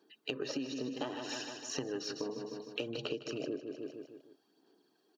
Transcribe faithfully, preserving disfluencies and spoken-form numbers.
It receives an F symbol, indicating it